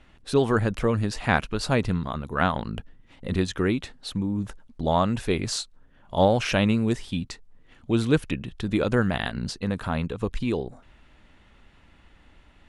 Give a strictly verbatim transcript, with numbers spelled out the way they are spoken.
Silver had thrown his hat beside him on the ground, and his great, smooth, blond face, all shining with heat, was lifted to the other man's in a kind of appeal.